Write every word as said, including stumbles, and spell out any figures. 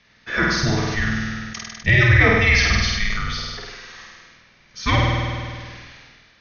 Excellent. And we got these for the speakers. So,